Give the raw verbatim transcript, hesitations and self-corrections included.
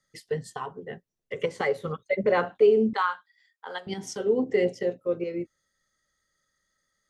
indispensabile, perché sai, sono sempre attenta alla mia salute e cerco di evitare